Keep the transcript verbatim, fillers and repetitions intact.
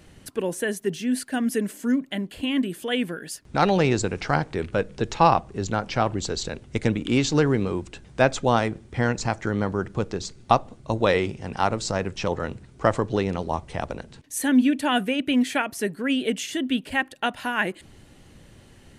The hospital says the juice comes in fruit and candy flavors. Not only is it attractive, but the top is not child resistant. It can be easily removed. That's why parents have to remember to put this up, away, and out of sight of children, preferably in a locked cabinet. Some Utah vaping shops agree it should be kept up high.